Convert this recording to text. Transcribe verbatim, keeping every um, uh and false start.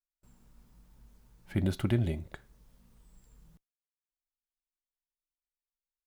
findest du den Link.